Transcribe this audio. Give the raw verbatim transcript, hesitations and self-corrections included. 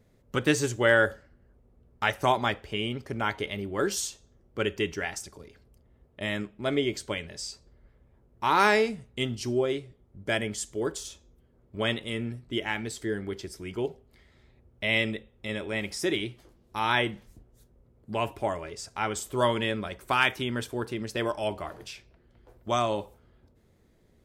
But this is where I thought my pain could not get any worse, but it did drastically. And let me explain this. I enjoy betting sports when in the atmosphere in which it's legal. And in Atlantic City, I love parlays. I was throwing in like five-teamers, four-teamers. They were all garbage. Well,